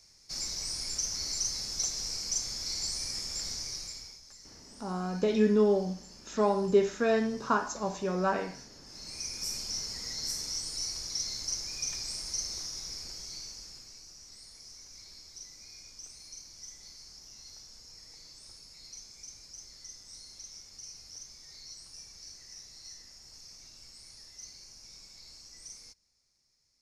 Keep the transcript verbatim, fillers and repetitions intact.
uh, that you know from different parts of your life.